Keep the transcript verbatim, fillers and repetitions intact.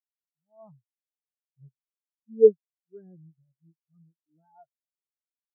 Ah, a dear friend that has come at last.